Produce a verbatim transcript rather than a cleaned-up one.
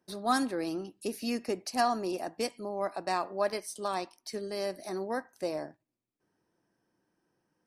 was wondering if you could tell me a bit more about what it's like to live and work there.